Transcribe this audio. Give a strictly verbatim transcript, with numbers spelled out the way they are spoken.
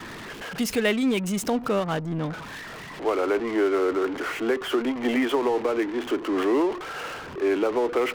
Puisque la ligne existe encore à Dinan. Voilà, la ligne, le, le, l'ex-ligne liaison normale existe toujours. Et l'avantage